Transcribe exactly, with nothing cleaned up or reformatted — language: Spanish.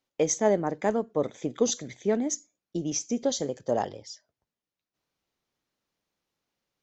está demarcado por circunscripciones y distritos electorales.